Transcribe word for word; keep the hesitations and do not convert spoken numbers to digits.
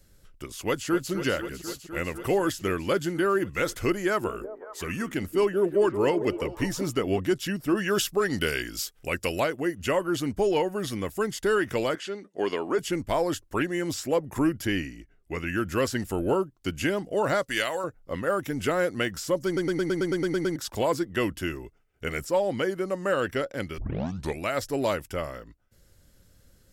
to sweatshirts and jackets, and of course their legendary best hoodie ever, so you can fill your wardrobe with the pieces that will get you through your spring days, like the lightweight joggers and pullovers in the French Terry collection or the rich and polished premium Slub Crew tee. Whether you're dressing for work, the gym, or happy hour, American Giant makes something closet go-to, and it's all made in America and to last a lifetime.